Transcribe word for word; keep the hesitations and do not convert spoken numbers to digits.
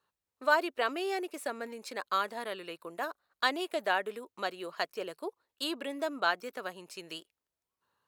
వారి ప్రమేయానికి సంబంధించిన ఆధారాలు లేకుండా అనేక దాడులు మరియు హత్యలకు ఈ బృందం బాధ్యత వహించింది.